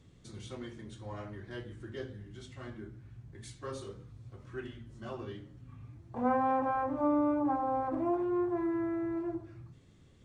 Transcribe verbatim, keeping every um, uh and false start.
There's so many things going on in your head, you forget you're just trying to express a, a pretty melody.